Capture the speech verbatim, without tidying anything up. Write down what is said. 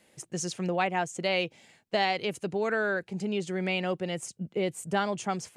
This is from the White House today, that if the border continues to remain open, it's it's Donald Trump's